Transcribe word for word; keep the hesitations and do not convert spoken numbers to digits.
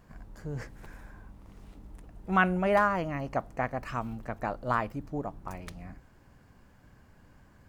คือมันไม่ได้ไงกับการกระทำกับการไลน์ที่พูดออกไปอย่างเงี้ย